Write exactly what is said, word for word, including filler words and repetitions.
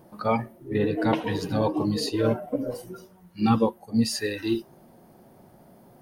bereka perezida wa komisiyo n abakomiseri